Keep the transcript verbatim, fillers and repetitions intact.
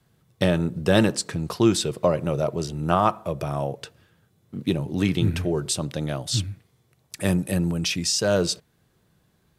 And then it's conclusive. All right, no, that was not about, you know, leading mm-hmm. towards something else. Mm-hmm. And and when she says,